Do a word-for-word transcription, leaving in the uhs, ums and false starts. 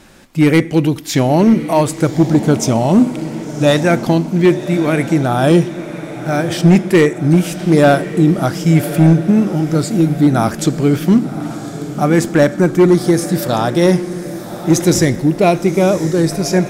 Die Reproduktion aus der Publikation, leider konnten wir die Originalschnitte nicht mehr im Archiv finden, um das irgendwie nachzuprüfen. Aber es bleibt natürlich jetzt die Frage, ist das ein gutartiger oder ist das ein